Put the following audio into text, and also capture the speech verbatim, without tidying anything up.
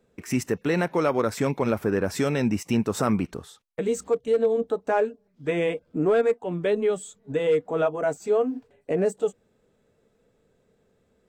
Existe plena colaboración con la Federación en distintos ámbitos. El I S C O tiene un total de nueve convenios de colaboración en estos